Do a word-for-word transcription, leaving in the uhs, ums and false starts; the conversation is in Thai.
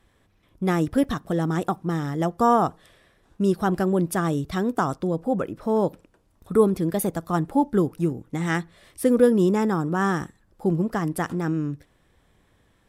ในพืชผักผลไม้ออกมาแล้วก็มีความกังวลใจทั้งต่อตัวผู้บริโภครวมถึงเกษตรกรผู้ปลูกอยู่นะคะซึ่งเรื่องนี้แน่นอนว่าภูมิคุ้มกันจะน